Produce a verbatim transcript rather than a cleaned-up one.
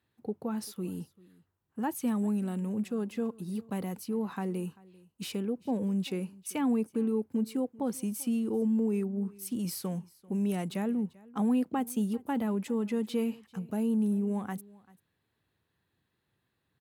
àkókò àsọ̀ yìí. Láti àwọn ìlànà ojú ọjọ́, ìyípadà tí ó halẹ̀, ìṣelọ́pọ̀ oúnjẹ tí àwọn ìpele okun tí ó pọ̀ sí tí ó mú ewu tí ìṣàn, omi àjálù. Àwọn ipa tí ìyípadà ojú ọjọ́ jẹ́ àgbáyé ní ìwọ̀n àti